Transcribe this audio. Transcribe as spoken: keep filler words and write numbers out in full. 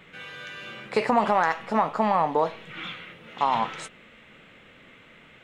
Okay, come on, come on, come on, come on, boy. Aw.